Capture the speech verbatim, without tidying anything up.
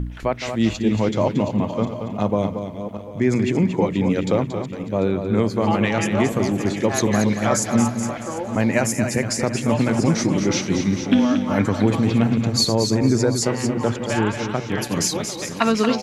Quatsch, wie ich den heute auch noch mache, aber wesentlich unkoordinierter, weil ne, das waren meine ersten Gehversuche. Ich glaube, so meinen ersten, meinen ersten Text habe ich noch in der Grundschule geschrieben. Einfach, wo ich mich nachmittags zu Hause hingesetzt habe und dachte, so, ich schreibe jetzt was. Aber so richtig